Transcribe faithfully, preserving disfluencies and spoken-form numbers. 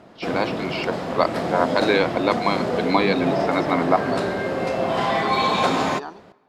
تشيلهاش تنشفها، لأ خلّي خلّيها بمَيّة بالمَيّة اللي لسه نازلة من اللحمة. فهمتني يعني؟